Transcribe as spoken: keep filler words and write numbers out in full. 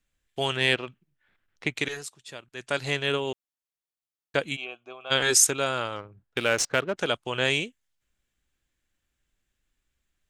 poner qué quieres escuchar de tal género ca- y él de una vez te la, te la descarga, te la pone ahí.